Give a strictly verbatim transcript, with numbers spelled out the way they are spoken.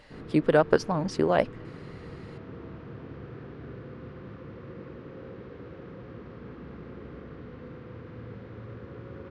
Keep it up as long as you like.